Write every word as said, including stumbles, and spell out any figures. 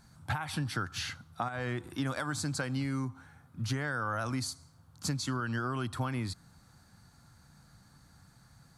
Passion Church. I, you know, ever since I knew Jer, or at least since you were in your early twenties,